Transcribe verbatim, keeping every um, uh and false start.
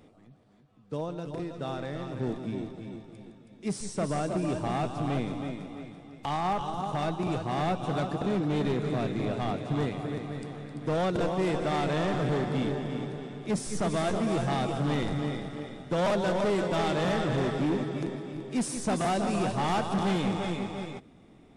दौलत दारैन होगी इस सवाली हाथ में, आप खाली हाथ रख दें मेरे खाली हाथ में। दौलत दारैन होगी इस सवाली हाथ में, दौलत दारैन होगी इस सवाली हाथ में।